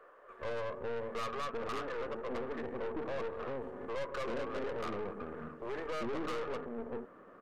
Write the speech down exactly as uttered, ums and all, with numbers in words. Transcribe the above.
bla bla bla, local